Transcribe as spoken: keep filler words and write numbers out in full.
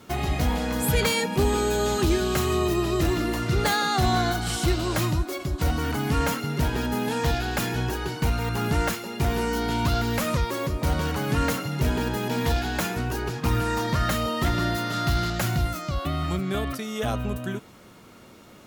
Слепую на ощупь. Мы мед и яд, мы плюс.